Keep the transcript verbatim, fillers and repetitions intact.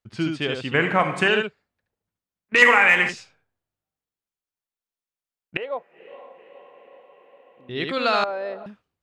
Tid til at sige velkommen til Nikolaj Wallis. Nico. Nikolaj.